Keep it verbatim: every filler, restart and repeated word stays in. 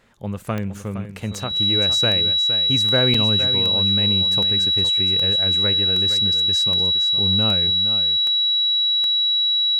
on the phone on the from phone Kentucky, from U S A. U S A. He's very He's knowledgeable, very knowledgeable on many on topics many of history, topics as, as regular, as regular listeners to this lot will, will know.